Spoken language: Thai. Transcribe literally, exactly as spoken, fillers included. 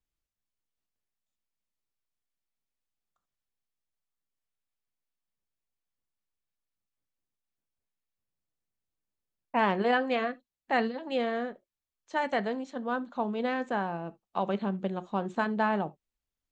แต่เรื่องเนี้ยแต่เรื่องเนี้ยใช่แต่เรื่องนี้ฉันว่าเขาไม่น่าจะเอาไปทำเป็นละครสั้นได้หรอก